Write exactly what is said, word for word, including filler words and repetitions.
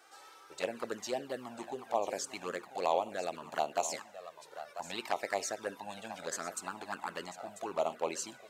Ujaran kebencian dan mendukung Polres Tidore Kepulauan dalam memberantasnya. Pemilik kafe Kaisar dan pengunjung juga sangat senang dengan adanya kumpul barang polisi